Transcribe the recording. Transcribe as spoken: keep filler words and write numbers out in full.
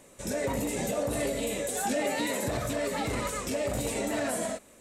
Play again, yo, play again, play again, let's play again, play again now.